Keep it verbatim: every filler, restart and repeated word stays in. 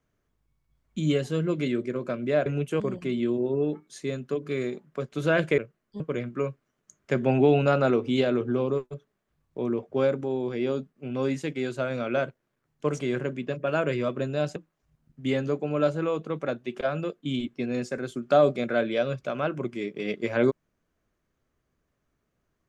Y eso es lo que yo quiero cambiar mucho porque yo siento que, pues tú sabes que, por ejemplo, te pongo una analogía, los loros o los cuervos, ellos, uno dice que ellos saben hablar porque ellos repiten palabras, ellos aprenden a hacer viendo cómo lo hace el otro, practicando y tienen ese resultado que en realidad no está mal porque eh, es algo